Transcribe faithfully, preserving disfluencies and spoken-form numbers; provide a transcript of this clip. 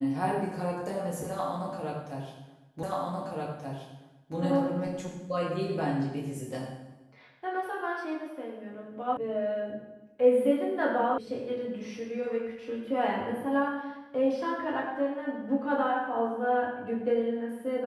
Her bir karakter mesela ana karakter. Bu da ana karakter. Bunu Doğru. yapabilmek çok kolay değil bence bir dizide. Ya, mesela ben şeyi de sevmiyorum. Ba eee, Ezhel'in de bazı şeyleri düşürüyor ve küçültüyor ya. Mesela Eyşan karakterine bu kadar fazla yüklenilmesi